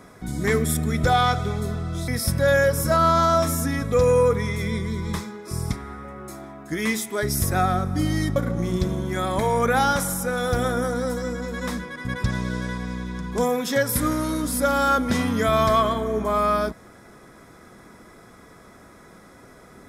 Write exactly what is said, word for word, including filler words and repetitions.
Meus cuidados, tristezas e dores, Cristo as sabe por minha oração. Com Jesus a minha alma